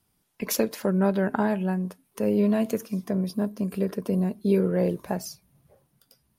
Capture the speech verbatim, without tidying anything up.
Except for Northern Ireland, the United Kingdom is not included in a Eurail pass.